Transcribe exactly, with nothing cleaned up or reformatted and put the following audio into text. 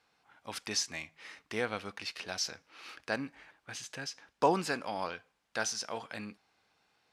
auf Disney. Der war wirklich klasse. Dann, was ist das? Bones and All. Das ist auch ein